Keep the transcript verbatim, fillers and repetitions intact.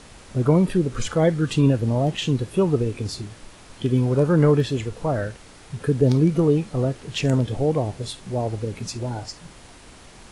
By going through the prescribed routine of an election to fill the vacancy, giving whatever notice is required, you could then legally elect a chairman to hold office while the vacancy lasts.